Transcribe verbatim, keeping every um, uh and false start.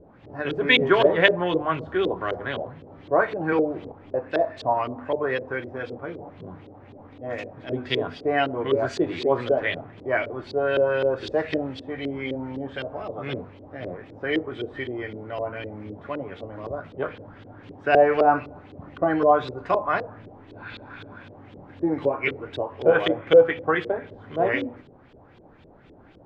It's a big joint. You had more than one school at Broken Hill. Broken Hill at that time probably had thirty thousand people. Yeah, and big town. Down to it was a city, it wasn't a town. Yeah, it was a second city in New South Wales, I think. Mm. Yeah, so it was a city in nineteen twenty or something like that. Yep. So, um, cream rise at the top, mate. Didn't quite get to the top. Perfect, perfect prefect, maybe? Yeah.